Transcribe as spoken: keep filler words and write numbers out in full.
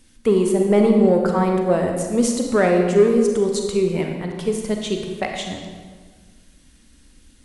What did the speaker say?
These and many more kind words, Mister Bray drew his daughter to him and kissed her cheek affectionately.